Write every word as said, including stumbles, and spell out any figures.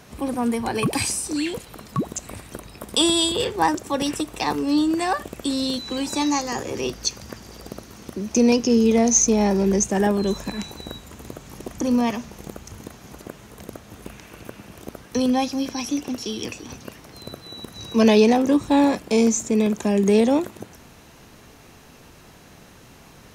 ¿Por dónde va la estación? Y van por ese camino y cruzan a la derecha. Tiene que ir hacia donde está la bruja. Primero. Y no es muy fácil conseguirlo. Bueno, ahí en la bruja, este, en el caldero.